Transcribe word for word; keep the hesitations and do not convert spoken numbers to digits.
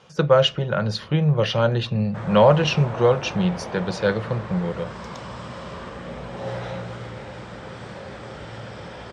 Das beste Beispiel eines frühen wahrscheinlichen nordischen Goldschmieds, der bisher gefunden wurde.